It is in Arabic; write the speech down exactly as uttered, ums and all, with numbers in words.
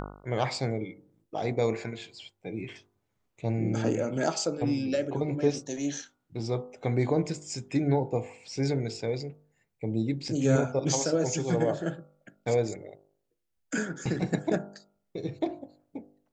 من احسن اللعيبه والفينشرز في التاريخ. كان الحقيقة من أحسن كان اللعب الهجومية في بيكونتست. التاريخ. بالظبط، كان بيكونتست ستين نقطه في سيزون من السوازن. كان بيجيب ستين يا نقطه مش خمس ست سواسي. ماتشات ورا بعض. توازن يعني.